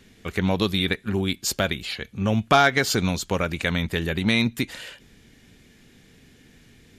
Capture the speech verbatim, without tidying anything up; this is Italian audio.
In qualche modo dire, lui sparisce, non paga se non sporadicamente agli alimenti,